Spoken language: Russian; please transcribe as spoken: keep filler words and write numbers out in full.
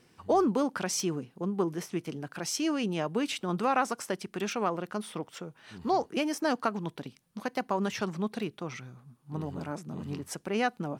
Он был красивый, он был действительно красивый, необычный. Он два раза, кстати, переживал реконструкцию. Угу. Ну, я не знаю, как внутри. Ну, хотя, по-моему, насчёт внутри тоже много угу. разного угу. нелицеприятного.